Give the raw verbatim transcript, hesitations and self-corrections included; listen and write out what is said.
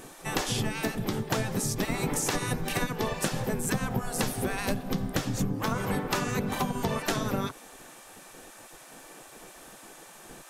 and shed, where the snakes and carols and zebras are fed, surrounded by corn on a